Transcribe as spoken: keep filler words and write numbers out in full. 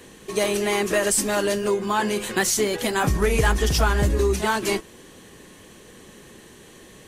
Ain't nothing better smelling new money. Now shit, can I breathe? I'm just trying to do youngin'.